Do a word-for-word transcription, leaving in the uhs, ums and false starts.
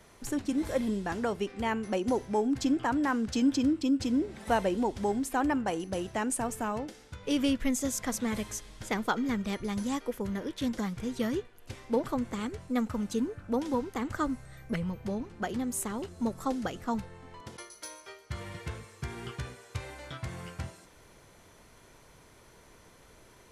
Số chín có in hình bản đồ Việt Nam bảy một bốn chín tám năm chín chín chín chín và bảy một bốn sáu năm bảy bảy tám sáu sáu. Evie Princess Cosmetics, sản phẩm làm đẹp làn da của phụ nữ trên toàn thế giới. bốn không tám năm không chín bốn bốn tám không, bảy một bốn bảy năm sáu một không bảy không.